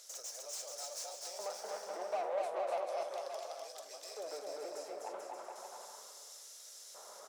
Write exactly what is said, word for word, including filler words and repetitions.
relacionadas ao tema de um balanço em dois mil e vinte e cinco.